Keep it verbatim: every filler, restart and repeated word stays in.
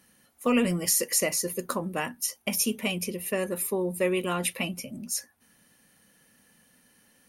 Following the success of "The Combat", Etty painted a further four very large paintings.